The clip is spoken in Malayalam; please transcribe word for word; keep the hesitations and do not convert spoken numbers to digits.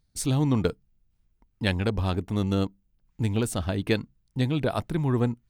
സ്ലാവുന്നുണ്ട്. ഞങ്ങടെ ഭാഗത്തുനിന്ന് നിങ്ങളെ സഹായിക്കാൻ ഞങ്ങൾ രാത്രി മുഴുവൻ